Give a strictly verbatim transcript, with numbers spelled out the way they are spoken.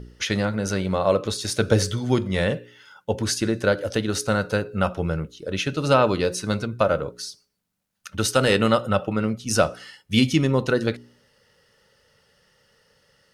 už je nějak nezajímá, ale prostě jste bezdůvodně opustili trať a teď dostanete napomenutí. A když je to v závodě, si vem ten paradox, dostane jedno napomenutí za vyjetí mimo trať, ve